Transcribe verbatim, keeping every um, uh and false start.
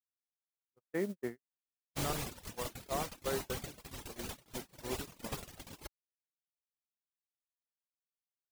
The same day, Nunn was charged by Washington police with Moses murder.